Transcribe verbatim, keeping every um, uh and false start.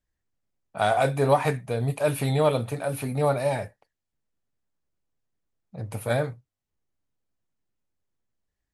ادي الواحد مئة الف جنيه ولا مئتين الف جنيه وانا قاعد. انت فاهم؟